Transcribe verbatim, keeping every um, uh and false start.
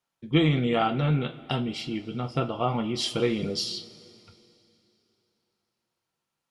Deg wayen yeɛnan amek yebna talɣa i yisefra-ines.